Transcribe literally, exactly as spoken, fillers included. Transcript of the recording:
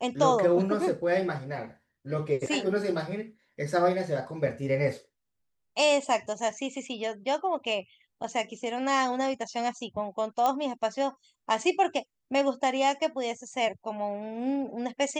en Lo que todo. uno se pueda imaginar, lo que sea que Sí, uno se imagine, esa vaina se va a convertir en eso. exacto, o sea, sí, sí, sí, yo, yo como que, o sea, quisiera una, una habitación así, con, con todos mis espacios así, porque me gustaría que pudiese ser como un, una especie